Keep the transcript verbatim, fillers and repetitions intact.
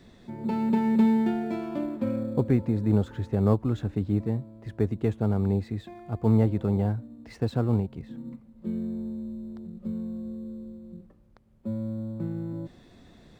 Ο ποιητής Δίνος Χριστιανόπουλος αφηγείται τις παιδικές του αναμνήσεις από μια γειτονιά της Θεσσαλονίκης.